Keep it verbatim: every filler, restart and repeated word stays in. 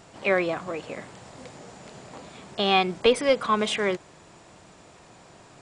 area right here. And basically a commissure is